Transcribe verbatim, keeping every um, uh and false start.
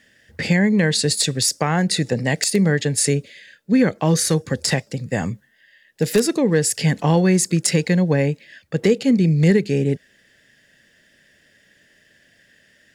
Preparing nurses to respond to the next emergency, we are also protecting them. The physical risks can't always be taken away, but they can be mitigated